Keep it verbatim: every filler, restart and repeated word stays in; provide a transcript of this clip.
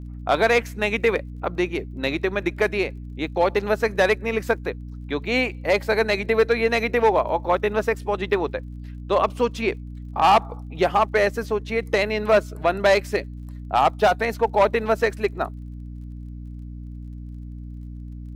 अगर x negative है, अब देखिए नेगेटिव में दिक्कत ये है, ये cot इनवर्स x डायरेक्ट नहीं लिख सकते क्योंकि x अगर नेगेटिव है तो ये नेगेटिव होगा और cot इनवर्स x पॉजिटिव होता है। तो अब सोचिए आप यहाँ पे ऐसे सोचिए tan inverse one by x है, आप चाहते हैं इसको cot इनवर्स x लिखना,